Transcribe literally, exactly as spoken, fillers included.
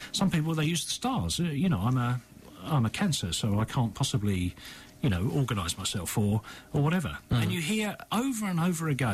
Some people, they use the stars. Uh, you know, I'm a I'm a Cancer, so I can't possibly, you know, organise myself or or whatever. Mm. And you hear over and over again